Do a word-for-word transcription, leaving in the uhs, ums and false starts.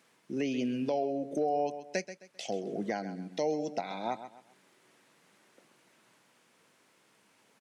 連路過的途人都打